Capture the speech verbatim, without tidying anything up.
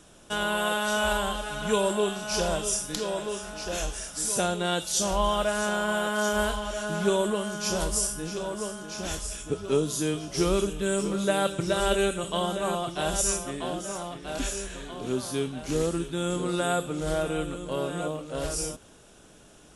Yolun kəsdi, yolun kəsdi. Sənə çarə yolun kəsdi, yolun kəsdi. Özüm gördüm ləblərin ana əsdi. Özüm gördüm ləblərin ana əsdi.